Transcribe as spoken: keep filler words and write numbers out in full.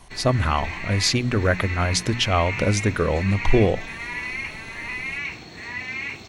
Somehow, I seemed to recognize the child as the girl in the pool.